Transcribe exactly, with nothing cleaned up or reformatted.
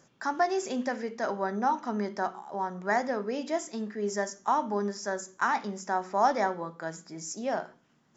Companies interviewed were non-committal on whether wages increases or bonuses are in store for their workers this year.